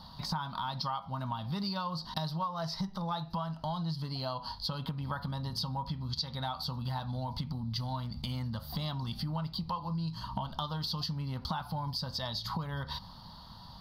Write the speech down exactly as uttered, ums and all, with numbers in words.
next time I drop one of my videos, as well as hit the like button on this video so it could be recommended so more people can check it out, so we can have more people join in the family. If you want to keep up with me on other social media platforms such as Twitter,